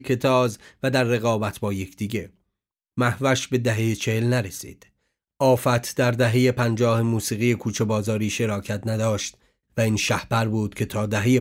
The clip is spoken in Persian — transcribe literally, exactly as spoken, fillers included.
کتاز و در رقابت با یکدیگه. مهوش به دهه چهل نرسید. آفت در دهه پنجاه موسیقی کوچه بازاری شراکت نداشت و این شهپر بود که تا دهه